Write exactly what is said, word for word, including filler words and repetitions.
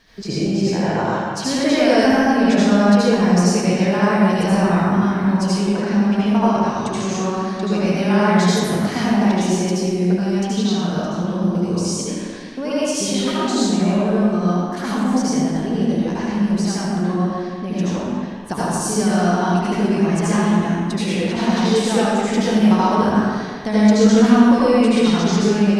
这些一起来了。其实这个刚刚你说这款游戏给那拉人也在玩嘛，然后其实我看到一篇报道，就是说就会给那拉人是怎么看待这些基于 N F T 上的很多很多游戏，因为其实他们是没有任何抗风险的能力的，对吧？它没有像很多那种早期的啊 P to P 玩家一样，就是他还是需要去挣面包的，但是就是说他们会愿意去尝试这个